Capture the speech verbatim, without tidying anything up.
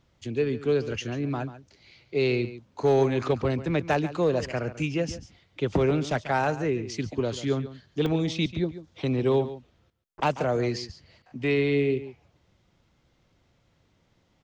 de vehículos de tracción animal, eh, con el componente metálico de las carretillas que fueron sacadas de circulación del municipio, generó a través de